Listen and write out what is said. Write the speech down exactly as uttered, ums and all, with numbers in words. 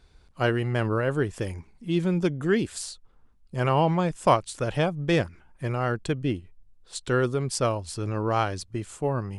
I remember everything, even the griefs, and all my thoughts that have been and are to be stir themselves and arise before me.